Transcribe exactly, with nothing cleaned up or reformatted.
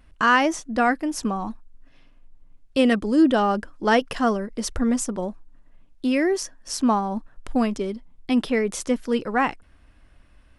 Eyes dark and small. In a blue dog, light color is permissible. Ears small, pointed, and carried stiffly erect.